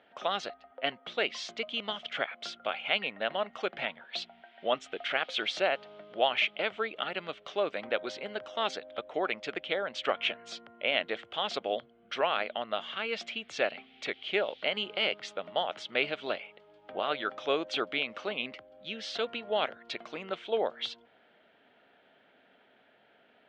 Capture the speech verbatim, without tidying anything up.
closet, and place sticky moth traps by hanging them on clip hangers. Once the traps are set, wash every item of clothing that was in the closet according to the care instructions, and if possible, dry on the highest heat setting to kill any eggs the moths may have laid. While your clothes are being cleaned, use soapy water to clean the floors.